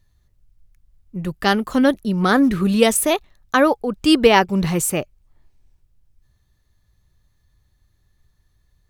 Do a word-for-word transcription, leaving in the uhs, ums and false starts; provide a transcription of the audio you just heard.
দোকানখনত ইমান ধূলি আছে আৰু অতি বেয়া গোন্ধাইছে।